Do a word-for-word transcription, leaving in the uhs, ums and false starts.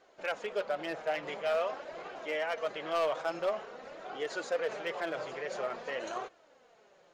El tráfico también está indicado que ha continuado bajando y eso se refleja en los ingresos de Antel, ¿no?